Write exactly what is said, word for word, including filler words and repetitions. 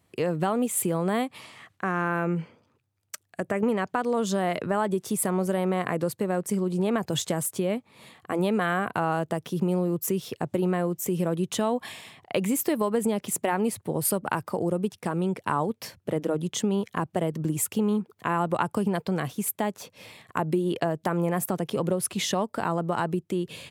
veľmi silné a tak mi napadlo, že veľa detí, samozrejme aj dospievajúcich ľudí, nemá to šťastie a nemá uh, takých milujúcich a príjmajúcich rodičov. Existuje vôbec nejaký správny spôsob, ako urobiť coming out pred rodičmi a pred blízkymi? Alebo ako ich na to nachystať, aby uh, tam nenastal taký obrovský šok? Alebo aby tí